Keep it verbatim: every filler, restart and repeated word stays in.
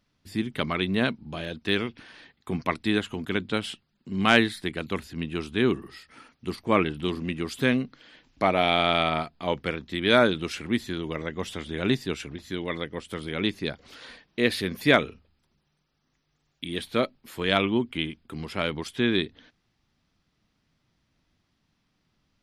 Es decir, que a Mariña vai a ter con partidas concretas máis de catorce millóns de euros, dos cuales dous millóns cen para a operatividade do Servicio do Guardacostas de Galicia. O Servicio do Guardacostas de Galicia é esencial. E esta foi algo que, como sabe vostede,